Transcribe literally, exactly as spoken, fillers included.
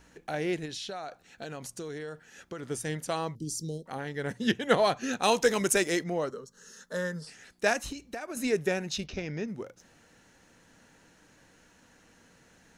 I hit his shot and I'm still here. But at the same time, be smart. I ain't gonna, you know, I, I don't think I'm gonna take eight more of those. And that he that was the advantage he came in with.